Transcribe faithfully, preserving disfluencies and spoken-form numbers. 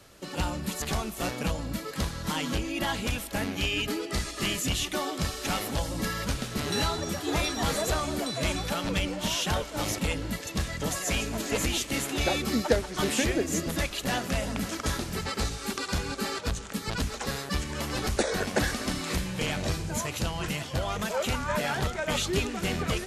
Braucht's keinen Vertrag, jeder hilft an jeden, das ist gar kein Frage. Landleben heißt zusammenhängen, kein Mensch schaut aufs Geld. Was zählt, das ist das Leben am schönsten Fleck der Welt. Wer unsere kleine Heimat kennt, der hat bestimmt entdeckt,